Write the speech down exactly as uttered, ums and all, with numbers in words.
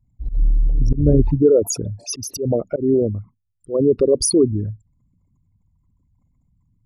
Земная Федерация, система Ориона, планета Рапсодия.